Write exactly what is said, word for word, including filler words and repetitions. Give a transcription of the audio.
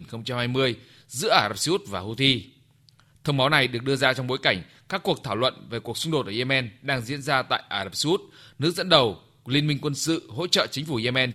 không hai không giữa Ả Rập Xê Út và Houthi. Thông báo này được đưa ra trong bối cảnh các cuộc thảo luận về cuộc xung đột ở Yemen đang diễn ra tại Ả Rập Xê Út, nước dẫn đầu của Liên minh quân sự hỗ trợ chính phủ Yemen